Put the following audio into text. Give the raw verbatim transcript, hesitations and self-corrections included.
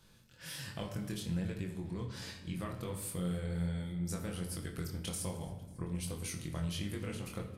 Autentycznie, najlepiej w Google i warto w, e, zawężać sobie, powiedzmy, czasowo również to wyszukiwanie, czyli wybrać na przykład